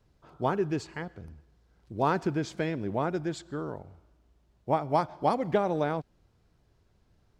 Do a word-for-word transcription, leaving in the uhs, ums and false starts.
Why did this happen? Why to this family? Why to this girl? Why, why, why would God allow?